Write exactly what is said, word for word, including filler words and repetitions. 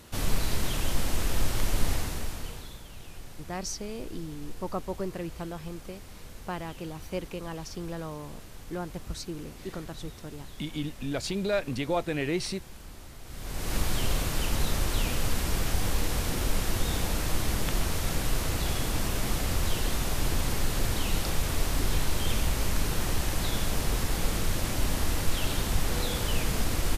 Y poco a poco entrevistando a gente para que le acerquen a la Singla lo, lo antes posible y contar su historia. ¿Y, y la Singla llegó a tener éxito?